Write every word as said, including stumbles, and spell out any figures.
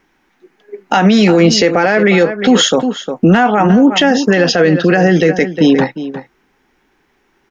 Amigo inseparable y obtuso, narra muchas de las aventuras del detective.